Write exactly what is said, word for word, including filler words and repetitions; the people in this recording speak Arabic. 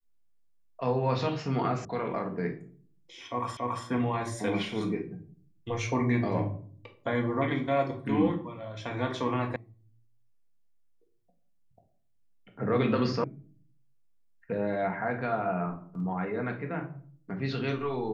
هو شخص مؤثر الكرة الأرضية شخص مؤثر ومشهور جدا. مشهور جدا. اه. طيب الراجل ده دكتور امم ولا شغال شغلانة تانية؟ الراجل ده بالظبط في حاجة معينة كده، مفيش غيره